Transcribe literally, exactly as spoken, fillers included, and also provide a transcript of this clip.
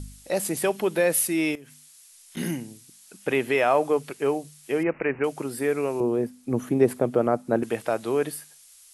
É assim, se eu pudesse prever algo, eu, eu, eu ia prever o Cruzeiro no fim desse campeonato na Libertadores.